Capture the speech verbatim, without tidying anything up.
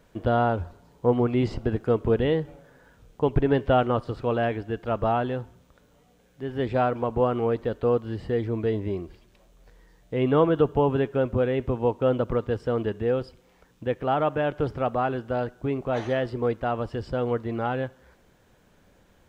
Cumprimentar o munícipe de Camporém, cumprimentar nossos colegas de trabalho, desejar uma boa noite a todos e sejam bem-vindos. Em nome do povo de Camporém, provocando a proteção de Deus, declaro abertos os trabalhos da quinquagésima oitava sessão ordinária